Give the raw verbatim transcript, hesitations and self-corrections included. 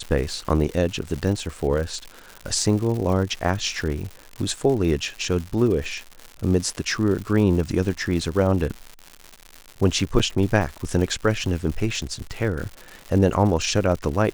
space on the edge of the denser forest, a single large ash tree whose foliage showed bluish amidst the truer green of the other trees around it. When she pushed me back with an expression of impatience and terror, and then almost shut out the light